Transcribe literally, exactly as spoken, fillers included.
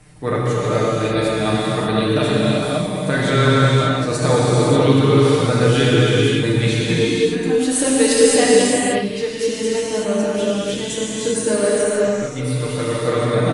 Akurat przykład jednej nam trochę nie uda się. Także zostało to dużo, tylko będę żył w tej mieście. Przez sobie jeszcze serce, żeby się nie zmarnował, że przyniosą wszystko. Nic proszę, że to rozumiem.